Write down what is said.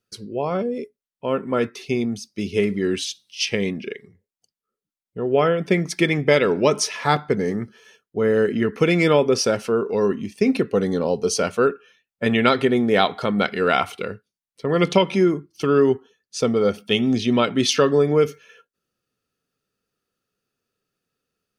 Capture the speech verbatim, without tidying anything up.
why aren't my team's behaviors changing? You know, why aren't things getting better? What's happening where you're putting in all this effort, or you think you're putting in all this effort, and you're not getting the outcome that you're after? So I'm going to talk you through some of the things you might be struggling with.